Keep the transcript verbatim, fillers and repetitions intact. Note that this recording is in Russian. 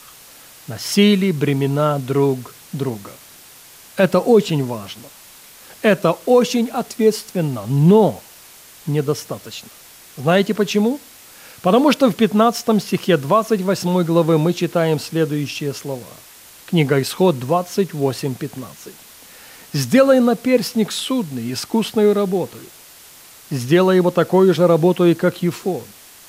носили бремена друг друга. Это очень важно. Это очень ответственно, но недостаточно. Знаете почему? Потому что в пятнадцатом стихе двадцать восьмой главы мы читаем следующие слова. Книга Исход двадцать восемь пятнадцать. «Сделай наперстник судный, искусную работою. Сделай его такой же работой, как ефод.